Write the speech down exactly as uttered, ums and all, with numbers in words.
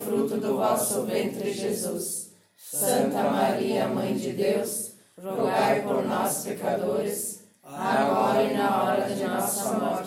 fruto do vosso ventre, Jesus. Santa Maria, Mãe de Deus, rogai por nós, pecadores, agora e na hora de nossa morte.